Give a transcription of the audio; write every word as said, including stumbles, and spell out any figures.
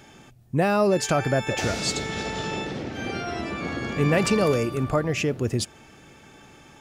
Now let's talk about the trust. In nineteen oh eight, in partnership with his